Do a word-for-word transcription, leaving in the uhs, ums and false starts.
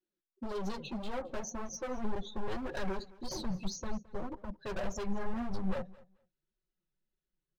Les étudiants passent un stage d'une semaine à l'hospice du Saint-Pons après leurs examens d'hiver.